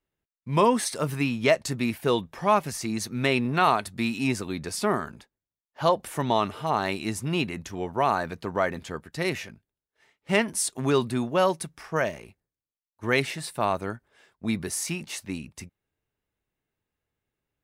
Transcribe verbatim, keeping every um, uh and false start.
Most of the yet-to-be-filled prophecies may not be easily discerned. Help from on high is needed to arrive at the right interpretation. Hence, we'll do well to pray. Gracious Father, we beseech Thee to